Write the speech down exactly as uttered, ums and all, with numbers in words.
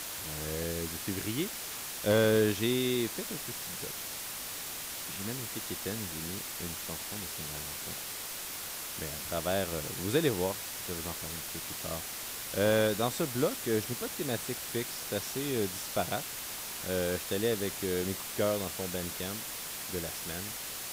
euh, de février. Euh, j'ai fait un petit job. J'ai même été quétaine, j'ai mis une chanson de Saint-Valentin. Mais à travers, euh, vous allez voir, je vais vous en parler un petit peu plus tard. Euh, dans ce bloc, euh, je n'ai pas de thématique fixe, c'est assez euh, disparate. Euh, je suis allé avec euh, mes coups de cœur dans le fond Bandcamp de la semaine.